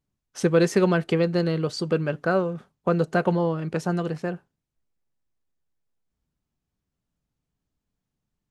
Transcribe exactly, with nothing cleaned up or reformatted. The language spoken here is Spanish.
Se parece como al que venden en los supermercados cuando está como empezando a crecer.